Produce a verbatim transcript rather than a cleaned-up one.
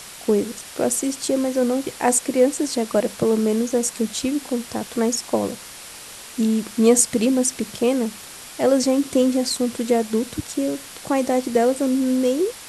coisas que eu assistia, mas eu não vi. As crianças de agora, pelo menos as que eu tive contato na escola, e minhas primas pequenas, elas já entendem assunto de adulto que eu, com a idade delas eu nem